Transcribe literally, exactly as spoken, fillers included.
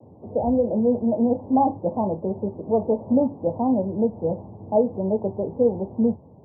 就俺那那那那什么喜欢的都是我这没喜欢的没这，还有是那个这这个没。